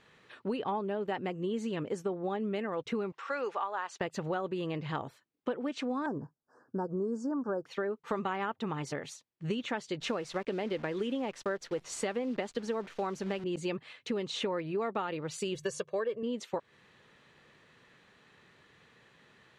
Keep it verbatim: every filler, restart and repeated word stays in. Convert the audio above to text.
We all know that magnesium is the one mineral to improve all aspects of well-being and health. But which one? Magnesium Breakthrough from Bioptimizers, the trusted choice recommended by leading experts with seven best-absorbed forms of magnesium to ensure your body receives the support it needs for